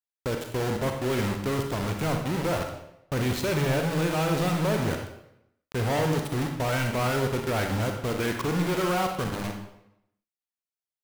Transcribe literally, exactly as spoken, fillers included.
Fetch told Buck Williams first on the jump, you bet, but he said he hadn't laid eyes on Bud yet. They hauled the sweep by and by with a dragnet, but they couldn't get a rap from him.